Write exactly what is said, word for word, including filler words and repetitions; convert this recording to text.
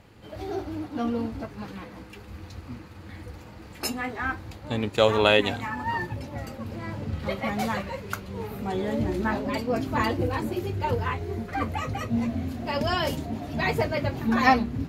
lông lông tập mặt này này niệm châu từ đây nhỉ mày lên này mày vừa phải thì bác sĩ thích cầu ai cầu ơi bác sẽ về tập thằng